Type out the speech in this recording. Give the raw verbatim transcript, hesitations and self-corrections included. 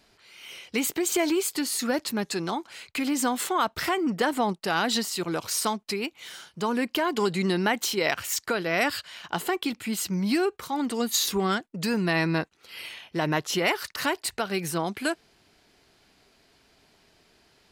Les spécialistes souhaitent maintenant que les enfants apprennent davantage sur leur santé dans le cadre d'une matière scolaire afin qu'ils puissent mieux prendre soin d'eux-mêmes. La matière traite par exemple